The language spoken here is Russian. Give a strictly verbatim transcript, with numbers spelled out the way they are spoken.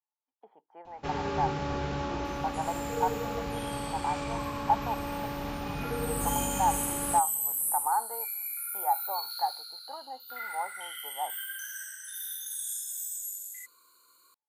Эффективный коммуникации. Поговорить о команде, о том, как коммуникации сталкиваются команды и о том, как этих трудностей можно избежать.